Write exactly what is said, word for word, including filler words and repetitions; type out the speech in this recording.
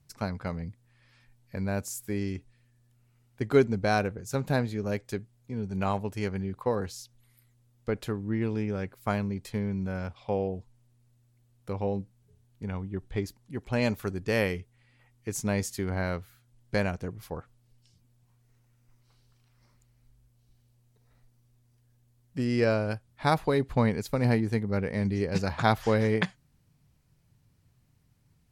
climb coming, and that's the the good and the bad of it. Sometimes you like to, you know, the novelty of a new course, but to really like finely tune the whole, the whole, you know, your pace, your plan for the day, it's nice to have been out there before. The uh, halfway point, it's funny how you think about it, Andy, as a halfway